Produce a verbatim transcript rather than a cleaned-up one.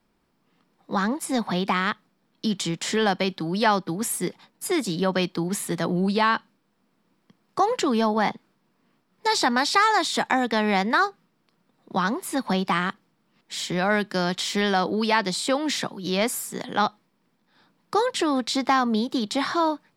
王子回答：一只吃了被毒药毒死，自己又被毒死的乌鸦。公主又问：那什么杀了十二个人呢？王子回答：十二个吃了乌鸦的凶手也死了。公主知道谜底之后，